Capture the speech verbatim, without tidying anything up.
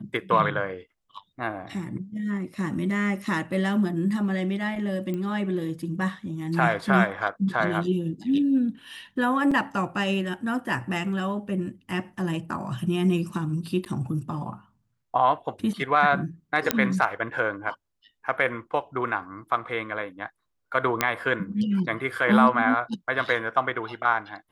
ติดตัวไปเลยอ่าขาดไม่ได้ขาดไม่ได้ขาดไปแล้วเหมือนทำอะไรไม่ได้เลยเป็นง่อยไปเลยจริงป่ะอย่างนั้นใช่ไหมใช่เนาะครับใช่ครับ อย่างนั้นเลยอืมแล้วอันดับต่อไปแล้วนอกจากแบงก์แล้วเป็นแอปอะไรต่อคะเนี่ยในความคิดของคุณปออะอ๋อผมที่คิดว่าสำคัญน่าจะเป็นสายบันเทิงครับถ้าเป็นพวกดูหนังฟังเพลงอะไรอย่างเงี้ยก็ดูง่ายขึ้นอืมอย่างที่เคยอ๋อ เล่ามาว่าไม่จำเป็นจะต้องไปดูที่บ้านฮะ